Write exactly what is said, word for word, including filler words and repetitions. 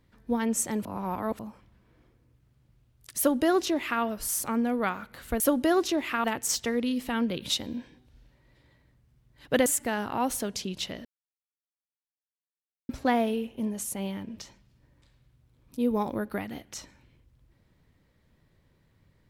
once and for all. So build your house on the rock, for so build your house that sturdy foundation. But as Ska also teaches, play in the sand. You won't regret it.